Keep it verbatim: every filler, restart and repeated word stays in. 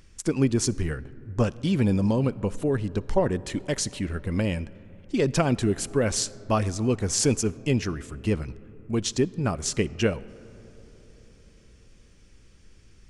instantly disappeared. But even in the moment before he departed to execute her command, he had time to express by his look a sense of injury forgiven, which did not escape Joe.